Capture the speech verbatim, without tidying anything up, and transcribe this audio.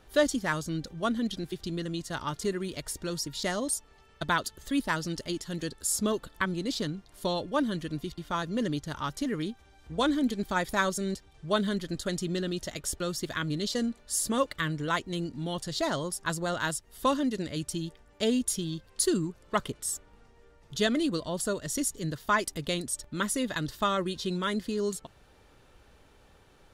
thirty thousand one hundred fifty millimeter artillery explosive shells, about three thousand eight hundred smoke ammunition for one hundred fifty-five millimeter artillery, one hundred five thousand one hundred twenty millimeter explosive ammunition, smoke and lightning mortar shells, as well as four hundred eighty A T two rockets. Germany will also assist in the fight against massive and far-reaching minefields